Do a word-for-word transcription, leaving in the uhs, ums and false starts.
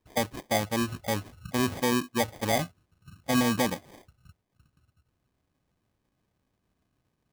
of, of, of also yesterday. Oh my goodness.